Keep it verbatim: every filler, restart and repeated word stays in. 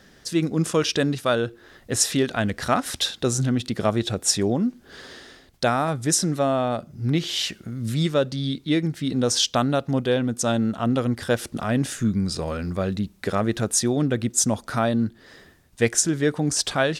deswegen unvollständig, weil es fehlt eine Kraft, das ist nämlich die Gravitation. Da wissen wir nicht, wie wir die irgendwie in das Standardmodell mit seinen anderen Kräften einfügen sollen, weil die Gravitation, da gibt es noch kein Wechselwirkungsteilchen,